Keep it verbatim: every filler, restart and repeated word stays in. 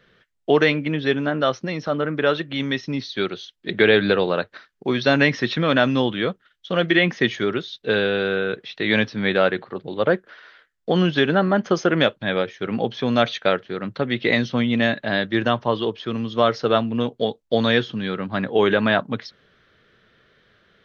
O rengin üzerinden de aslında insanların birazcık giyinmesini istiyoruz e, görevliler olarak. O yüzden renk seçimi önemli oluyor. Sonra bir renk seçiyoruz e, işte yönetim ve idare kurulu olarak. Onun üzerinden ben tasarım yapmaya başlıyorum. Opsiyonlar çıkartıyorum. Tabii ki en son yine e, birden fazla opsiyonumuz varsa ben bunu o- onaya sunuyorum. Hani oylama yapmak